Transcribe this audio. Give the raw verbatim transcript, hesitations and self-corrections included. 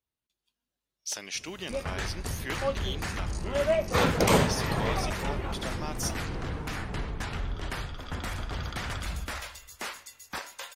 Seine Studienreisen führten ihn nach Böhmen, Paris, Korsika und Dalmatien.